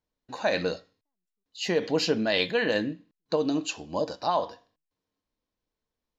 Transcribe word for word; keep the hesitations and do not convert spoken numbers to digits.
快乐，却不是每个人都能触摸得到的。